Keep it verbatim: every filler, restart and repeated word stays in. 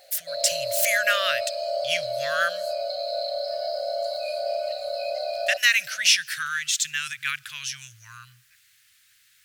fourteen. Fear not, you worm. Doesn't that increase your courage to know that God calls you a worm?